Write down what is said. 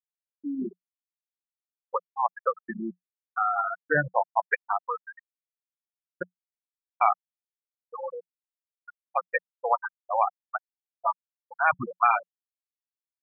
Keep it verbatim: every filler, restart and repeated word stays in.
ผลตอบก็คือเรื่องของความเป็นทางเลือกโดยคอนเซ็ปต์ตัวหนังแล้วอ่ะมันน่าเบื่อมาก